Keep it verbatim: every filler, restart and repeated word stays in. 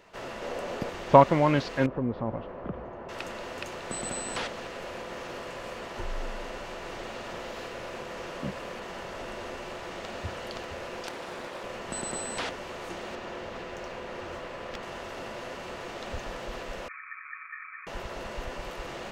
Falcon one is in from the southwest.